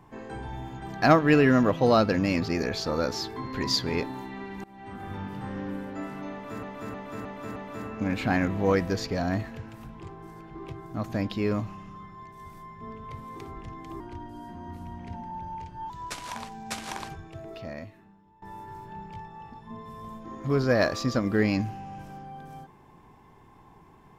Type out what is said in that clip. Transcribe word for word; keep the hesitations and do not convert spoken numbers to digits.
I don't really remember a whole lot of their names either, so that's pretty sweet. I'm gonna try and avoid this guy. No, thank you. Okay. Who is that? I see something green.